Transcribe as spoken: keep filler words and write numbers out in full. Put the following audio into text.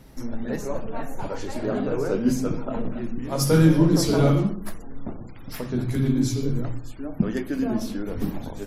Installez-vous, messieurs, dames. Je crois qu'il n'y a que des messieurs, d'ailleurs. Non, il n'y a que des messieurs, là.